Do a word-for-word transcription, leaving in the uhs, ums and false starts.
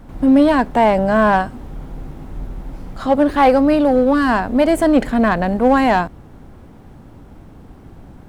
มันไม่อยากแต่งอ่ะเขาเป็นใครก็ไม่รู้อ่ะไม่ได้สนิทขนาดนั้นด้วยอ่ะ